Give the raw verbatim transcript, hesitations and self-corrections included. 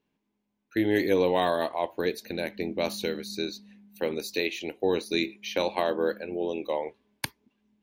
Premier Illawarra operates connecting bus services from the station Horsley, Shellharbour and Wollongong.